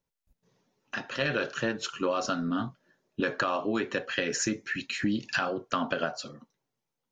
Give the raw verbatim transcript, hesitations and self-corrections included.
Après retrait du cloisonnement, le carreau était pressé puis cuit à haute température.